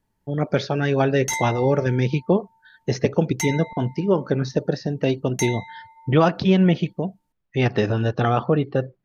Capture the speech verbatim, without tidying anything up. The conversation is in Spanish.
una persona igual de Ecuador, de México, esté compitiendo contigo, aunque no esté presente ahí contigo. Yo aquí en México, fíjate, donde trabajo ahorita,